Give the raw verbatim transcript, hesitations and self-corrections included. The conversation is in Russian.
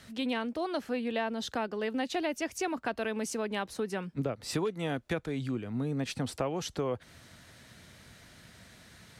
Евгений Антонов и Юлиана Шкагала. И вначале о тех темах, которые мы сегодня обсудим. Да, сегодня пятое июля. Мы начнем с того, что